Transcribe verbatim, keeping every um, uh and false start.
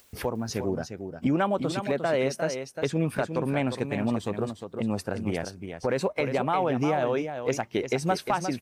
forma segura. segura. Y una motocicleta, y una motocicleta de, estas de estas es un infractor, es un infractor menos que tenemos nosotros, nosotros en nuestras, en nuestras vías. vías. Por eso el, Por eso llamado el día de hoy es a que es más fácil